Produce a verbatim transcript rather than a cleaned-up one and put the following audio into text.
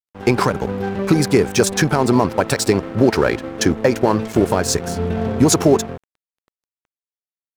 Incredible. Please give just two pounds a month by texting WaterAid to eight one four five six. Your support